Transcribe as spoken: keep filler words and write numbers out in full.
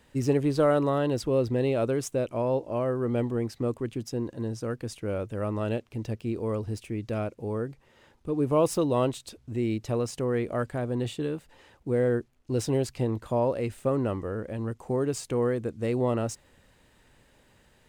These interviews are online, as well as many others that all are remembering Smoke Richardson and his orchestra. They're online at kentucky oral history dot org. But we've also launched the Tell a Story Archive Initiative, where listeners can call a phone number and record a story that they want us